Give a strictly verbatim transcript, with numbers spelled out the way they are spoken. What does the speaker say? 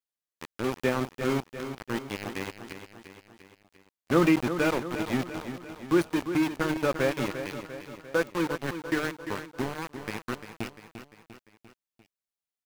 Move down two, three, no need to settle for the use. Twisted Tea turns up any of it, especially when you're cheering for your favorite team.